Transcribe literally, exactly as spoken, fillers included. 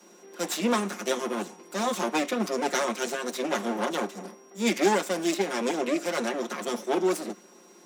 他急忙打电话报警，刚好被正准备赶往他家的警长和王教授听到。一直在犯罪现场没有离开的男主打算活捉自己。